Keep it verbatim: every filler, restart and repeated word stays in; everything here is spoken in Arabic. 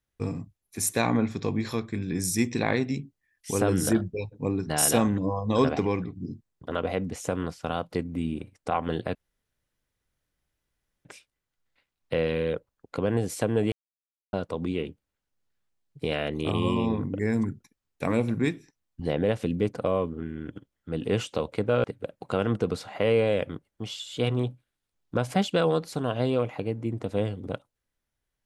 آه. تستعمل في طبيخك ال- الزيت العادي ولا السمنة. الزبدة ولا لا لا، السمنة؟ آه، أنا انا قلت بحب برضو كده. انا بحب السمنة الصراحة، بتدي طعم الاكل. آه وكمان السمنة دي طبيعي، يعني ايه؟ آه جامد. تعملها في البيت؟ بنعملها في البيت، اه بن- من القشطة وكده، بتبقى- وكمان بتبقى صحية، يعني مش يعني ما فيهاش بقى مواد صناعية والحاجات دي، انت فاهم بقى.